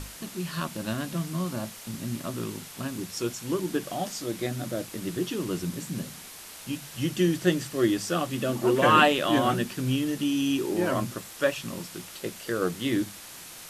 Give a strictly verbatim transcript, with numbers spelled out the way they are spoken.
I think we have that, and I don't know that in any other language. So it's a little bit also, again, about individualism, isn't it? You you do things for yourself. You don't rely okay. on yeah. a community or yeah. on professionals to take care of you.